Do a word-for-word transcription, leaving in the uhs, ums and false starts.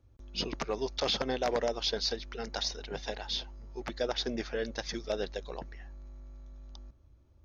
Sus productos son elaborados en seis plantas cerveceras, ubicadas en diferentes ciudades de Colombia.